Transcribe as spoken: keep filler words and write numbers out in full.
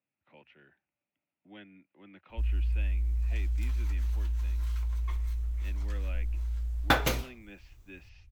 culture. When when the culture's saying, hey, these are the important things, and we're like, we're feeling this this